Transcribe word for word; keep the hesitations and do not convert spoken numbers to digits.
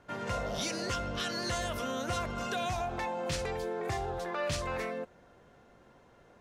You know I never locked door.